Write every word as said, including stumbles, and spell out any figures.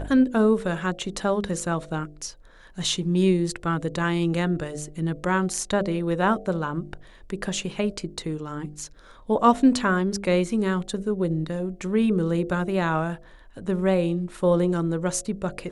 and over had she told herself that, as she mused by the dying embers in a brown study without the lamp because she hated two lights, or oftentimes gazing out of the window dreamily by the hour at the rain falling on the rusty bucket